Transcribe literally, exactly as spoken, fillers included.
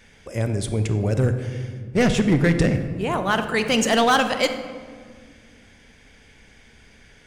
And this winter weather, yeah, it should be a great day. Yeah, a lot of great things and a lot of it.